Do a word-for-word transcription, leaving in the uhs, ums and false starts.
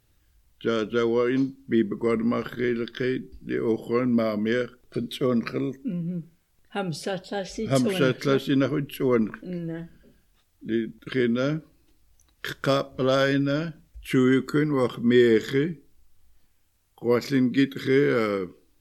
Jajawain bibigod makrilke de ochon mamer pensionkel. Hamsatlasi. Hamsatlasi na hutswan. Die beginnen. Kapleinen, tjuken, wat meer. Kwasling gitre.